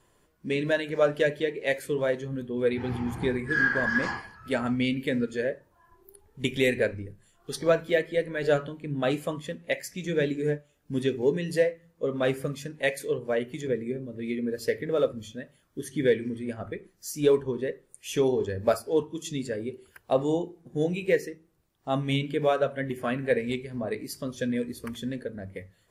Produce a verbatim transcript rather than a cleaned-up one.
Main में आने के बाद क्या किया कि एक्स और वाई जो हमने दो वेरिएबल्स यूज किए थे उनको हमने यहाँ मेन के अंदर जो है डिक्लेयर कर दिया। उसके बाद क्या किया कि मैं चाहता हूँ कि माई फंक्शन एक्स की जो वैल्यू है मुझे वो मिल जाए और माई फंक्शन एक्स और वाई की जो वैल्यू है, मतलब ये जो मेरा सेकंड वाला फंक्शन है उसकी वैल्यू मुझे यहाँ पे सी आउट हो जाए, शो हो जाए, बस और कुछ नहीं चाहिए। अब वो होंगी कैसे, हम मेन के बाद अपना डिफाइन करेंगे कि हमारे इस फंक्शन ने और इस फंक्शन ने करना क्या है।